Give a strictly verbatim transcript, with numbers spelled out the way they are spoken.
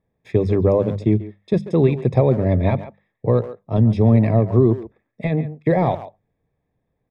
feels irrelevant to you, just delete the Telegram app or unjoin our group, and you're out.